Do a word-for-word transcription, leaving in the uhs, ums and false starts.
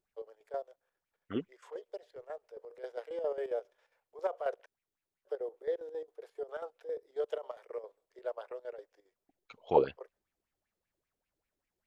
Dominicana. ¿Mm? Y fue impresionante, porque desde arriba veías una parte, pero verde impresionante, y otra marrón, y la marrón era Haití. Joder. Porque